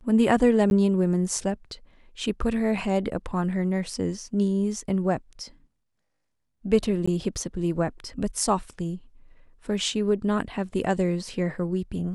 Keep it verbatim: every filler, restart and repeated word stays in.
When the other Lemnian women slept, she put her head upon her nurse's knees and wept. Bitterly Hypsipyle wept, but softly, for she would not have the others hear her weeping.